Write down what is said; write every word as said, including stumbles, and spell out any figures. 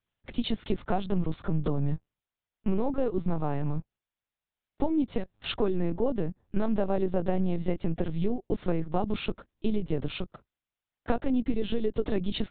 Практически в каждом русском доме. Многое узнаваемо. Помните, в школьные годы нам давали задание взять интервью у своих бабушек или дедушек. Как они пережили то трагическое